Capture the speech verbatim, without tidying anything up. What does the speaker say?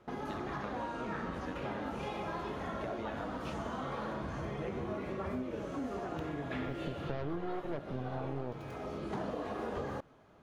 Está bien, la